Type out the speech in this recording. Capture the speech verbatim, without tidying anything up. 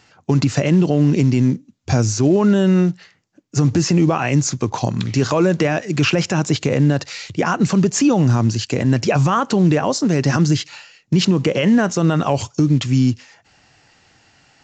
und die Veränderungen in den Personen so ein bisschen übereinzubekommen. Die Rolle der Geschlechter hat sich geändert, die Arten von Beziehungen haben sich geändert, die Erwartungen der Außenwelt haben sich nicht nur geändert, sondern auch irgendwie